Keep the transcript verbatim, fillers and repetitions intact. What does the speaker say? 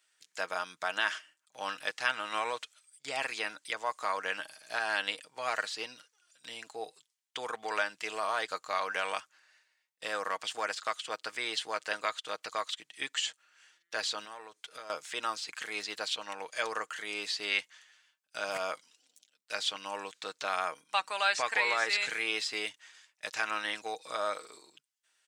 merkittävämpänä on, että hän on ollut järjen ja vakauden ääni varsin niin kuin turbulentilla aikakaudella Euroopassa vuodesta kaksituhattaviisi vuoteen kaksituhattakaksikymmentäyksi. Tässä on ollut äh, finanssikriisi, tässä on ollut eurokriisi, äh, tässä on ollut tota, pakolaiskriisi. pakolaiskriisi. Että hän on niin kuin, äh,